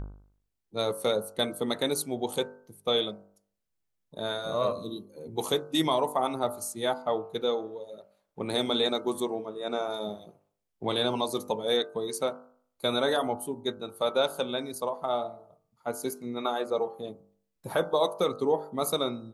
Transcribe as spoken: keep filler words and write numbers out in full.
ده ف- كان في مكان اسمه بوخيت في تايلاند. آه، اه. البوخيت دي معروف عنها في السياحة وكده و- وإن هي مليانة جزر ومليانة ومليانة مناظر طبيعية كويسة. كان راجع مبسوط جدا، فده خلاني صراحة حسسني إن أنا عايز أروح يعني. تحب أكتر تروح مثلا